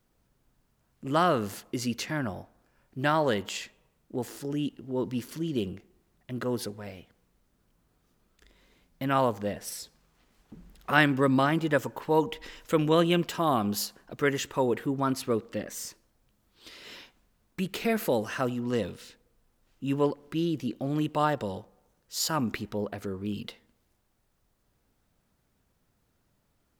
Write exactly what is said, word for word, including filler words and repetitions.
Love is eternal. Knowledge will flee, will be fleeting and goes away. In all of this, I'm reminded of a quote from William Toms, a British poet who once wrote this: "Be careful how you live. You will be the only Bible some people ever read."